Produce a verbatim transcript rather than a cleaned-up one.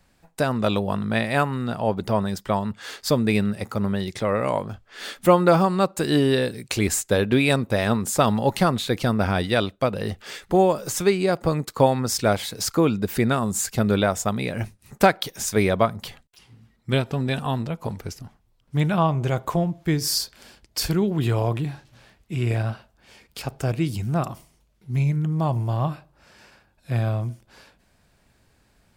enda lån med en avbetalningsplan som din ekonomi klarar av. För om du har hamnat i klister, du är inte ensam och kanske kan det här hjälpa dig. På svea punkt com slash skuldfinans kan du läsa mer. Tack Sveabank. Berätta om din andra kompis då. Min andra kompis tror jag är Katarina. Min mamma eh,